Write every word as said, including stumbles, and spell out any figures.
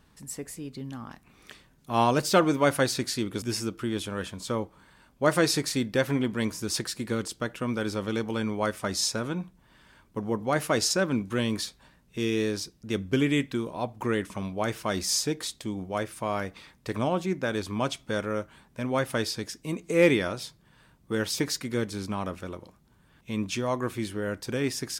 and six E do not? Uh, let's start with Wi-Fi six E because this is the previous generation. So Wi-Fi six E definitely brings the six gigahertz spectrum that is available in Wi-Fi seven. But what Wi-Fi seven brings is the ability to upgrade from Wi-Fi six to Wi-Fi technology that is much better than Wi-Fi six in areas where six gigahertz is not available. In geographies where today six